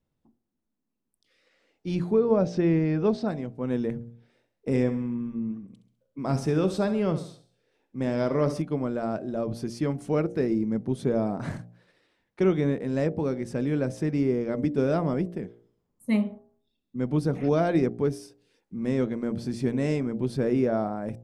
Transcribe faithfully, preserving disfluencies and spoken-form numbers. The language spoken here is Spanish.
Y juego hace dos años, ponele. Em, hace dos años me agarró así como la, la obsesión fuerte y me puse a... Creo que en la época que salió la serie Gambito de Dama, ¿viste? Sí. Me puse a jugar y después medio que me obsesioné y me puse ahí a